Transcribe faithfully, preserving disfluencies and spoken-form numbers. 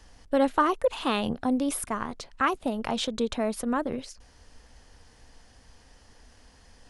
But if I could hang Undie Scott, I think I should deter some others.